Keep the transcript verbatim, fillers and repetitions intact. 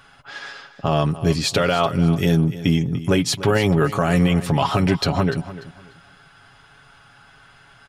Um, if you start out in, in the late spring, we were grinding from one hundred to one hundred.